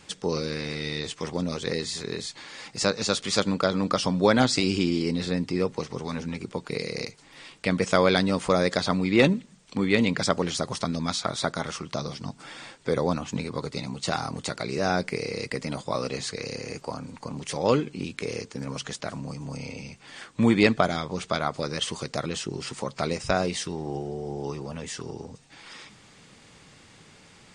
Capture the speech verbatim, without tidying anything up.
pues pues bueno, es, es, esas, esas prisas nunca nunca son buenas y, y en ese sentido pues pues bueno, es un equipo que, que ha empezado el año fuera de casa muy bien. Muy bien, y en casa pues les está costando más a sacar resultados, ¿no? Pero bueno, es un equipo que tiene mucha mucha calidad, que, que tiene jugadores eh, con, con mucho gol y que tendremos que estar muy muy muy bien para pues para poder sujetarle su, su fortaleza y su y bueno y su